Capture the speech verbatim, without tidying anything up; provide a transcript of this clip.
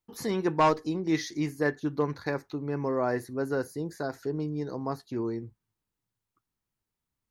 The good thing about English is that you don't have to memorize whether things are feminine or masculine.